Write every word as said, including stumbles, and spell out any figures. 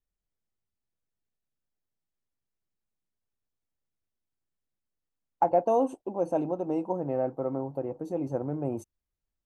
Acá todos pues salimos de médico general, pero me gustaría especializarme en medicina.